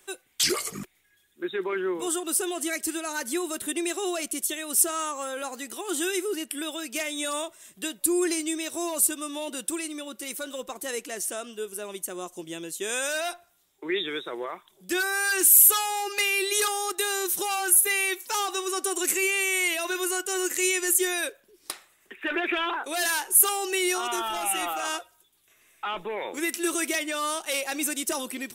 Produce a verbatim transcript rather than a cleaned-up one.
Monsieur, bonjour. Bonjour, nous sommes en direct de la radio. Votre numéro a été tiré au sort euh, lors du grand jeu et vous êtes l'heureux gagnant de tous les numéros en ce moment, de tous les numéros de téléphone. Vous repartez avec la somme de... Vous avez envie de savoir combien, monsieur? Oui, je veux savoir. deux cents millions de francs C F A. On veut vous entendre crier. On veut vous entendre crier, monsieur. C'est bien ça? Voilà, cent millions ah. de francs C F A. Ah bon? Vous êtes l'heureux gagnant. Et amis auditeurs, vous qui nous